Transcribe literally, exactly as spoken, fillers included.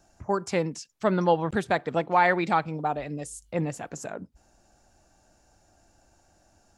important from the mobile perspective? Like, why are we talking about it in this, in this episode?